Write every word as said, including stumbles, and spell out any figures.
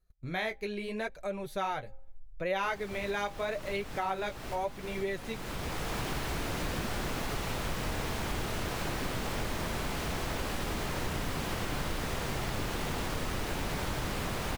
मैकलिनक अनुसार, प्रयाग मेला पर एहि कालक औपनिवेशिक